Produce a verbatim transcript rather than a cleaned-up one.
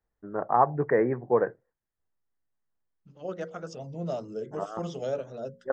عبده كيف غرز. هو جايب حاجه صغنونه، الجولف آه. فور صغيره على قد.